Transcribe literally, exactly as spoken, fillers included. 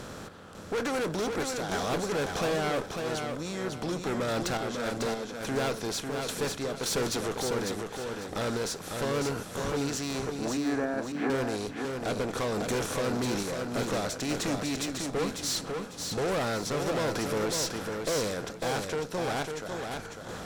We're doing a blooper style. I'm going to play out this weird blooper montage I've done throughout this first fifty episodes of recording on this fun, crazy, weird-ass journey I've been calling Good Fun Media across D two B two Sports, Morons of the Multiverse, and After the Laugh Track.